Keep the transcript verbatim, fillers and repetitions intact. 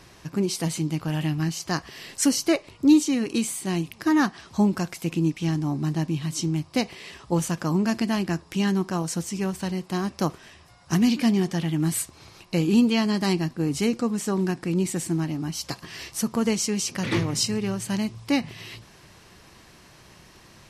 に親しんでこられました。そしてにじゅういっさいから本格的にピアノを学び始めて、大阪音楽大学ピアノ科を卒業された後、アメリカに渡られます。インディアナ大学ジェイコブス音楽院に進まれました。そこで修士課程を修了されて、